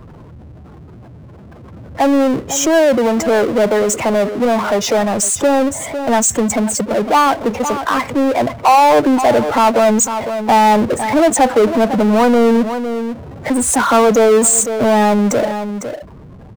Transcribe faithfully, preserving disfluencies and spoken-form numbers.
I mean, sure, the winter weather is kind of, you know, harsher on our skin, and our skin tends to break out because of acne and all these other problems, and it's kind of tough waking up in the morning because it's the holidays, and